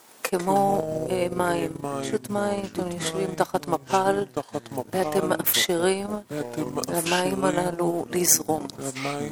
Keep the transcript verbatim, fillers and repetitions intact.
כמו מים, פשוט מים, אתם יושבים תחת מפל ואתם מאפשרים למים הללו לזרום.